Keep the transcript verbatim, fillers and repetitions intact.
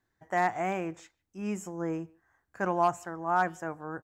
at that age easily could have lost their lives over